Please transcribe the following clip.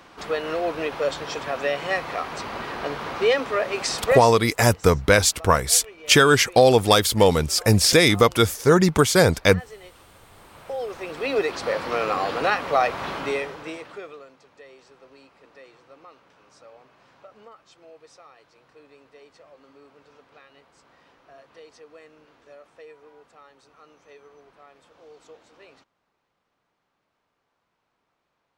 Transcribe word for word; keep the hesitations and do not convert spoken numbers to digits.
When an ordinary person should have their hair cut. And the Emperor expressed... Quality at the best price. Cherish all of life's moments and save up to thirty percent at... all the things we would expect from an almanac, like the, the equivalent of days of the week and days of the month and so on, but much more besides, including data on the movement of the planets, uh, data when there are favourable times and unfavourable times for all sorts of things.